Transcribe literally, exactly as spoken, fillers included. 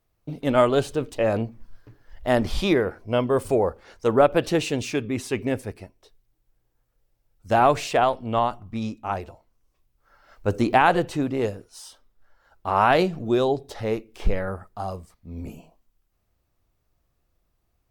in our list of ten. And here, number four, the repetition should be significant. Thou shalt not be idle. But the attitude is, I will take care of me.